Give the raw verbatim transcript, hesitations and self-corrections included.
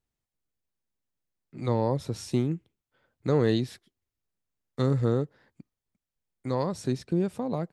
Nossa, sim. Não, é isso. Aham. Nossa, isso que eu ia falar.